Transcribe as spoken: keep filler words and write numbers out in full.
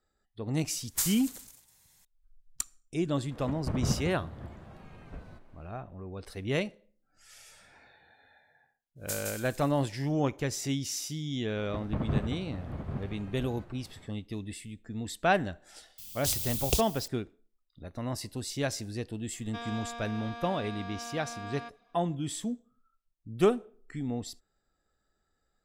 Donc Next City est dans une tendance baissière. Voilà, on le voit très bien. Euh, la tendance du jour est cassée ici euh, en début d'année. On avait une belle reprise puisqu'on était au-dessus du Kumo span. Voilà, c'était important parce que la tendance est haussière si vous êtes au-dessus d'un Kumo span montant et elle est baissière si vous êtes en dessous de Kumo span.